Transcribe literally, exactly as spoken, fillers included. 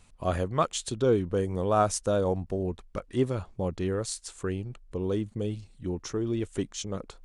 I have much to do, being the last day on board, but ever, my dearest friend, believe me, your truly affectionate